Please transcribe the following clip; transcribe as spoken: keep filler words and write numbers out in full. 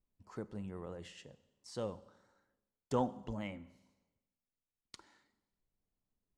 crippling your relationship. So don't blame.